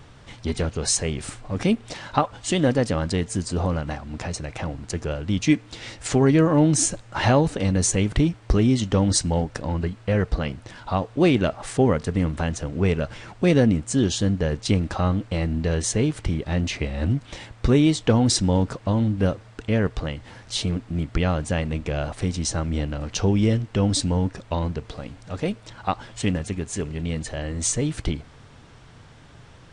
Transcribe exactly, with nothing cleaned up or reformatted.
也叫做 safe。OK， 好，所以呢，在讲完这些字之后呢，来，我们开始来看我们这个例句。For your own health and safety, please don't smoke on the airplane。好，为了 for 这边我们翻成为了，为了你自身的健康 and safety 安全 ，please don't smoke on the airplane， 请你不要在那个飞机上面呢抽烟 ，don't smoke on the plane。OK， 好，所以呢，这个字我们就念成 safety。